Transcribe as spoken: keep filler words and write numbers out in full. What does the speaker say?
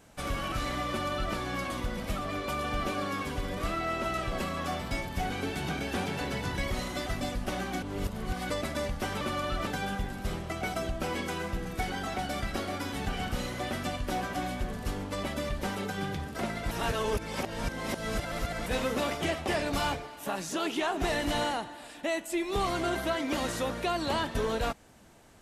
Φεύγω και τέρμα, θα ζω για μένα, έτσι μόνο θα νιώσω καλά τώρα.